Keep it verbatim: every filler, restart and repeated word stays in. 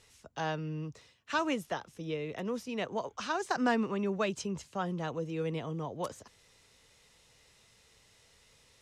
Um, how is that for you? And also, you know, what? How is that moment when you're waiting to find out whether you're in it or not? What's